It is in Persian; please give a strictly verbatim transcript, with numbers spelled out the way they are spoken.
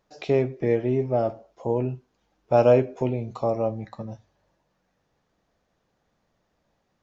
که بری و پل برای پول این کار را میکنند.